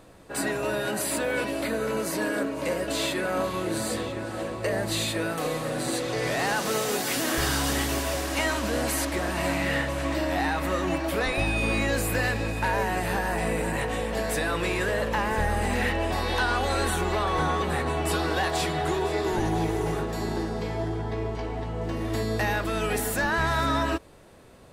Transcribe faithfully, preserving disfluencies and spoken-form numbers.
Circles and it shows, it shows. Have a cloud in the sky, have a place that I hide. Tell me that I, I was wrong to let you go. Every sound